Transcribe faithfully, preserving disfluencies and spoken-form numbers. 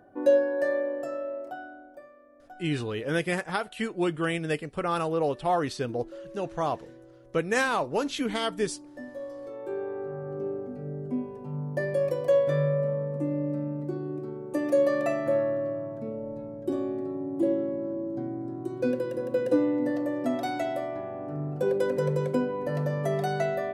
Easily. And they can have cute wood grain, and they can put on a little Atari symbol. No problem. But now, once you have this...